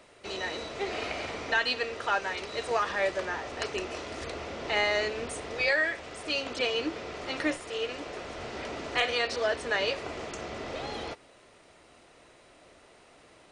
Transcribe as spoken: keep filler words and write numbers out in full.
Not even Cloud nine. It's a lot higher than that, I think. And we're seeing Jane and Christine and Angela tonight.